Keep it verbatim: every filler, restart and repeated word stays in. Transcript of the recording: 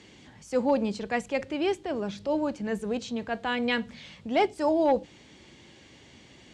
Сьогодні черкаські активісти влаштовують незвичні катання. Для цього